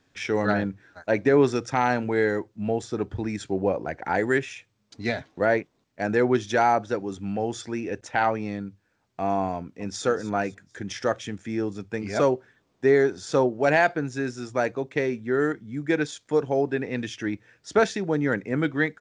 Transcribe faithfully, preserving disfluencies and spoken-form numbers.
Shoreman. Right. Like there was a time where most of the police were what, like Irish? Yeah. Right. And there was jobs that was mostly Italian, um, in certain like construction fields and things. Yep. So there's so what happens is is like, okay, you're you get a foothold in the industry, especially when you're an immigrant